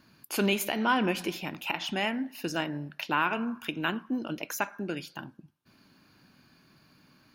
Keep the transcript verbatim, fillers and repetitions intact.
Zunächst einmal möchte ich Herrn Cashman für seinen klaren, prägnanten und exakten Bericht danken.